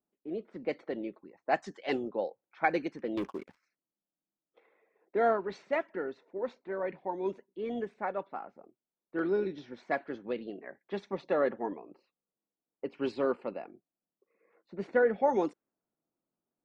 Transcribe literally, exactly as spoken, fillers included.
It needs to get to the nucleus. That's its end goal. Try to get to the nucleus. There are receptors for steroid hormones in the cytoplasm. They're literally just receptors waiting there, just for steroid hormones. It's reserved for them. So the steroid hormones